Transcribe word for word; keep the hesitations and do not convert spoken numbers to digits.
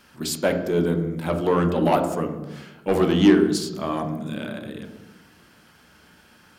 respected and have learned a lot from over the years. Um, uh,